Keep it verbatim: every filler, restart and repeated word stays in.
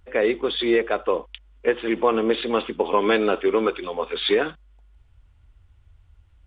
δέκα, είκοσι ή εκατό. Έτσι λοιπόν εμείς είμαστε υποχρεωμένοι να τηρούμε την νομοθεσία